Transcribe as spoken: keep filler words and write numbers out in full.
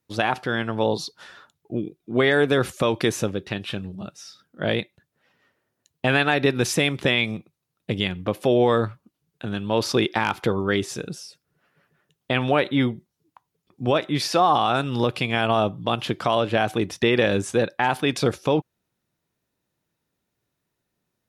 after intervals, where their focus of attention was, right? And then I did the same thing again before and then mostly after races. And what you what you saw in looking at a bunch of college athletes' data is that athletes are focused